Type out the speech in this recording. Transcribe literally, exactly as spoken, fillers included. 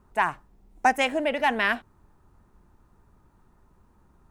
จ้ะป้าเจขึ้นไปด้วยกันไหม